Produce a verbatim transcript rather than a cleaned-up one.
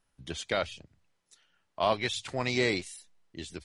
discussion. August twenty-eighth is the